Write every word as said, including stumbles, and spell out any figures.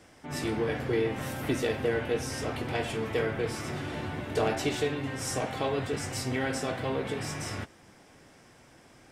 So you work with physiotherapists, occupational therapists, dietitians, psychologists, neuropsychologists.